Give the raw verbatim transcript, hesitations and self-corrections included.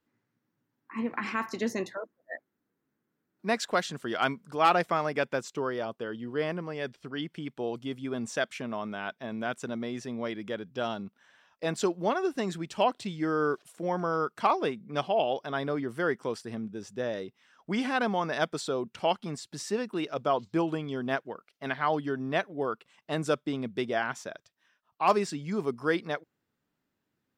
I, I have to just interpret it. Next question for you. I'm glad I finally got that story out there. You randomly had three people give you inception on that, and that's an amazing way to get it done. And so one of the things we talked to your former colleague, Nehal, and I know you're very close to him this day, we had him on the episode talking specifically about building your network and how your network ends up being a big asset. Obviously, you have a great network.